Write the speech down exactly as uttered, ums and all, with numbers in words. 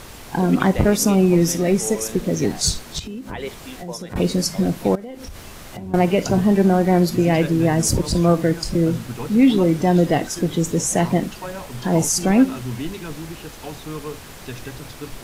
Um, I personally use Lasix because it's cheap and so patients can afford it. And when I get to one hundred milligrams B I D, I switch them over to usually Demodex, which is the second highest strength.